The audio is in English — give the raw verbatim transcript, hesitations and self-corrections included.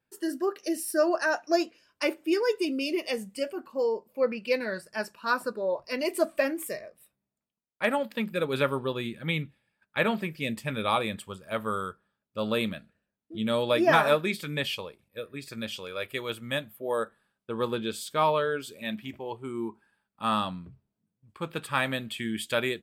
This book is so out, like, I feel like they made it as difficult for beginners as possible, and it's offensive. I don't think that it was ever really, I mean, I don't think the intended audience was ever the layman, you know, like, yeah. not, at least initially, at least initially, like, it was meant for the religious scholars and people who um, put the time in to study it